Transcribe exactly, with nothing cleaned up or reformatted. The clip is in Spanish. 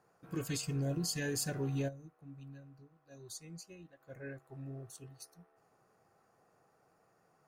Como profesional se ha desarrollado combinando la docencia y la carrera como solista.